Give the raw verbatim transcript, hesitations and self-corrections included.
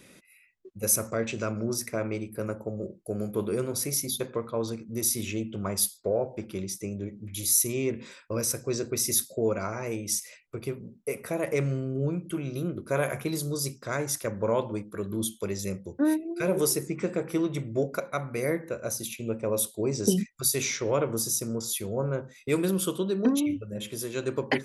dessa parte da música americana como, como um todo. Eu não sei se isso é por causa desse jeito mais pop que eles têm do- de ser, ou essa coisa com esses corais, porque, é, cara, é muito lindo. Cara, aqueles musicais que a Broadway produz, por exemplo, cara, Hum, você fica com aquilo de boca aberta assistindo aquelas coisas, sim. você chora, você se emociona. Eu mesmo sou todo Hum. emotivo, né? Acho que você já deu para